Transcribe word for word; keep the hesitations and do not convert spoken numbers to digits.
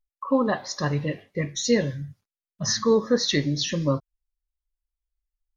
Corlett studied at Debsirin, a school for students from wealthy families.